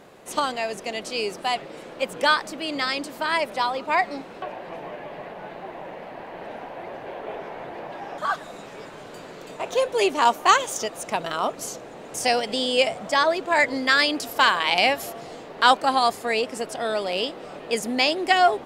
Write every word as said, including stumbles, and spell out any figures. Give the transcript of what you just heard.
song I was going to choose, but it's got to be nine to five, Dolly Parton. Huh. I can't believe how fast it's come out. So the Dolly Parton nine to five, alcohol-free because it's early, is mango,